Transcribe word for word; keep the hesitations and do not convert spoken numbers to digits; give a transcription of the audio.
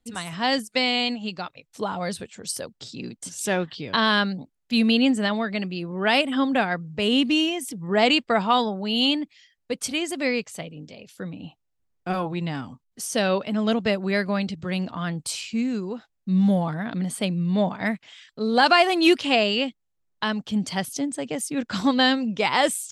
to my husband. He got me flowers, which were so cute. So cute. Um, few meetings, and then we're going to be right home to our babies, ready for Halloween. But today's a very exciting day for me. Oh, we know. So in a little bit, we are going to bring on two more, I'm going to say more, Love Island U K um, contestants, I guess you would call them, guests.